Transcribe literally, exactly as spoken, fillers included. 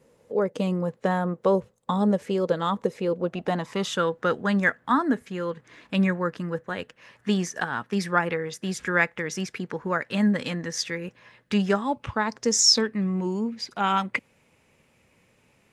Working with them both on the field and off the field would be beneficial, but when you're on the field and you're working with like these uh these writers, these directors, these people who are in the industry, do y'all practice certain moves? Um,